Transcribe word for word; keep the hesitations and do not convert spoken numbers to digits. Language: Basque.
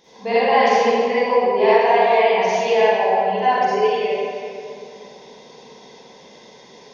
Bertan eskaintzeko kudeatzailearen hasierako gomita besterik ez.